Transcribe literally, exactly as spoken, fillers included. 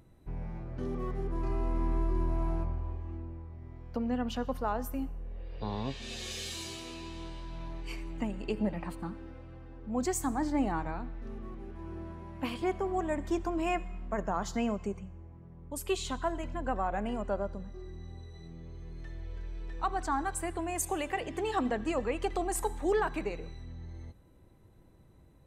तुमने रमशा को फ्लावर्स दिए? हाँ। नहीं, एक मिनट हफना, मुझे समझ नहीं आ रहा। पहले तो वो लड़की तुम्हें बर्दाश्त नहीं होती थी, उसकी शक्ल देखना गवारा नहीं होता था तुम्हें। अब अचानक से तुम्हें इसको लेकर इतनी हमदर्दी हो गई कि तुम इसको फूल लाके दे रहे हो।